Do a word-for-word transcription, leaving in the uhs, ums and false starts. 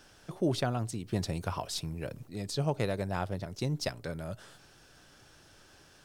互相让自己变成一个好新人。也之后可以再跟大家分享。今天讲的呢，